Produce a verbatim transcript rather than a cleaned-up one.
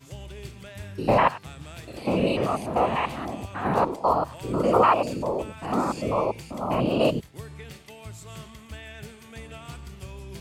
Working for some man who may not know